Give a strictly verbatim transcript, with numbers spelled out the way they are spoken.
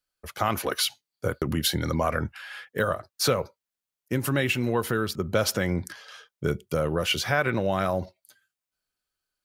of conflicts that we've seen in the modern era. So information warfare is the best thing that uh, Russia's had in a while.